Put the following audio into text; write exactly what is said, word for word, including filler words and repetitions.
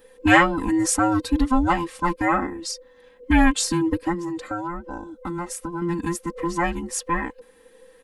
Now, in the solitude of a life like ours, marriage soon becomes intolerable unless the woman is the presiding spirit.